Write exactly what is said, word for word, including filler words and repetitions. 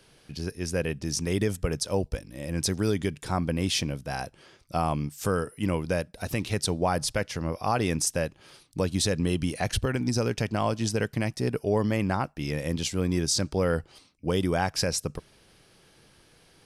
is that it is native, but it's open. And it's a really good combination of that um, for, you know, that I think hits a wide spectrum of audience that, like you said, may be expert in these other technologies that are connected or may not be, and just really need a simpler way to access the